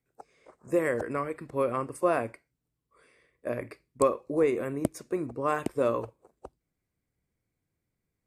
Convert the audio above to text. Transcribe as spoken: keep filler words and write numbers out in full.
There, now I can put it on the flag. Egg. But wait, I need something black though.